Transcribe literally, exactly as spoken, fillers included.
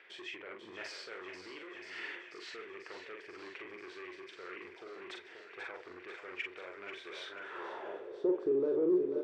Since you don't necessarily need it, but certainly in the context of leukemic disease, it's very important to help them with differential diagnosis. six eleven